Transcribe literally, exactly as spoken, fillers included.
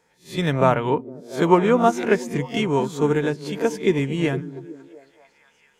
Sin embargo, se volvió más restrictivo sobre las chicas que debían